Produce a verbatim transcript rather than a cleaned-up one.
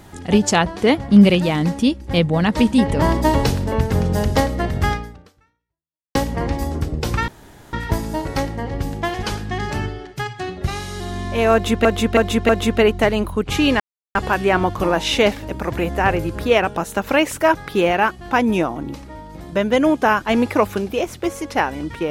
Ricette, ingredienti e buon appetito! E oggi, oggi, oggi, oggi per Italia in Cucina parliamo con la chef e proprietaria di Piera Pasta Fresca, Piera Pagnoni. Benvenuta ai microfoni di S B S Italian, Piera.